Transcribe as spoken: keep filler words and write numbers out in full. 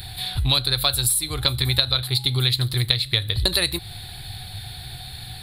În momentul de față, sigur că îmi trimitea doar câștigurile și nu-mi trimitea și pierderi. Între timp